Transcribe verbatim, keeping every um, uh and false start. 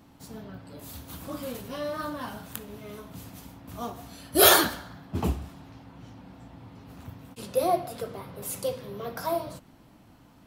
算了，对 ，OK， 刚刚他买了什么呀？哦。Dad think about skipping my class.